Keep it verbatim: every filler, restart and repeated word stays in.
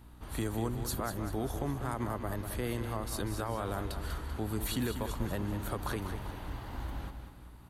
Wir wohnen zwar in Bochum, haben aber ein Ferienhaus im Sauerland, wo wir viele Wochenenden verbringen.